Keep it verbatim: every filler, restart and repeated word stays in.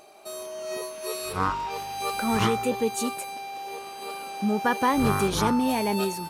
Quand j'étais petite, mon papa n'était jamais à la maison.